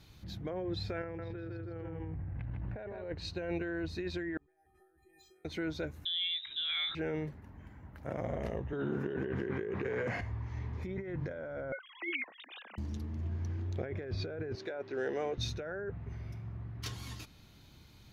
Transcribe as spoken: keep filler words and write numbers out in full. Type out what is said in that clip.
Bose sound system, pedal extenders. These are your sensors. Uh, heated. Uh, like I said, it's got the remote start.